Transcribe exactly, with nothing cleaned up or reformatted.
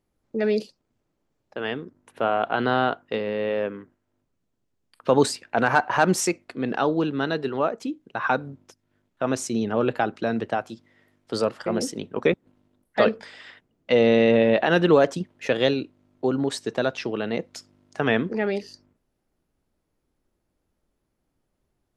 جميل. تمام. فانا آم، فبصي انا ه- همسك من اول ما انا دلوقتي لحد خمس سنين، هقول لك على البلان بتاعتي في ظرف خمس اوكي. سنين. اوكي. طيب. حلو. آه، انا دلوقتي شغال اولموست ثلاث شغلانات. تمام. جميل.